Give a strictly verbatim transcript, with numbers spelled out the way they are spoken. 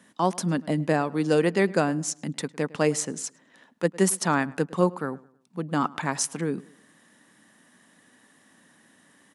Altamont and Bell reloaded their guns and took their places, but this time the poker would not pass through.